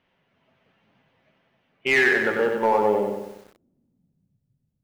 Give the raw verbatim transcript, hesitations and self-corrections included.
Here in the mid-morning,